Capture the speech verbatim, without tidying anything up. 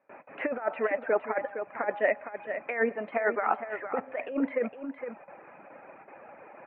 two of our terrestrial projects, Aries and Terragrass, with the aim to, aim to